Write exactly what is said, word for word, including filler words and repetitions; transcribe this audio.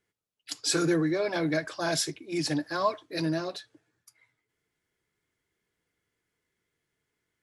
So there we go. Now we've got classic ease and out, in and out.